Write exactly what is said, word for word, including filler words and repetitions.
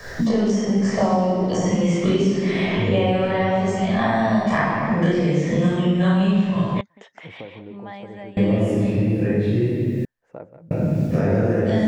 Tipo, vocês estão assim, explícito. E aí eu olhava assim, ah, tá, beleza, não, não me importa. Mas aí. Assim, de frente, sabe?